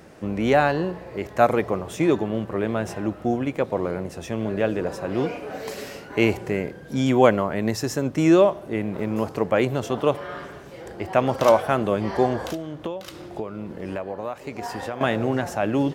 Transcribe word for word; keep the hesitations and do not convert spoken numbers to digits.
Mundial está reconocido como un problema de salud pública por la Organización Mundial de la Salud. Este, y bueno, en ese sentido, en, en nuestro país nosotros estamos trabajando en conjunto con el abordaje que se llama En una Salud,